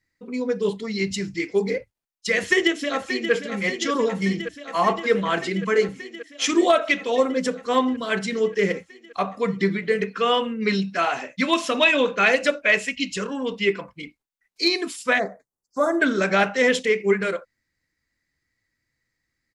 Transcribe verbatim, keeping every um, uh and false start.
कंपनियों में दोस्तों ये चीज देखोगे, जैसे जैसे आपकी इंडस्ट्री मैच्योर होगी आपके मार्जिन बढ़ेंगे। शुरुआत के दौर में जब कम मार्जिन होते हैं आपको डिविडेंड कम मिलता है। ये वो समय होता है जब पैसे की जरूरत होती है कंपनी। इन फैक्ट फंड लगाते हैं स्टेक होल्डर